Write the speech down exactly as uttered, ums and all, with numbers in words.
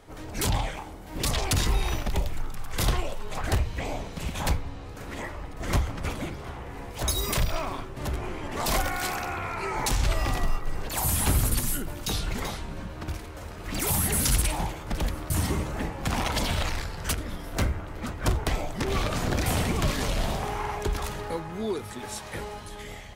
A worthless effort.